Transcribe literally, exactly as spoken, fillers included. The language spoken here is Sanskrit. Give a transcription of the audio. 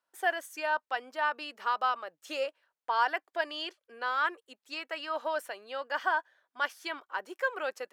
अमृतसरस्य पञ्जाबीधाबा मध्ये पालक् पनीर्, नान् इत्येतयोः संयोगः मह्यम् अधिकं रोचते।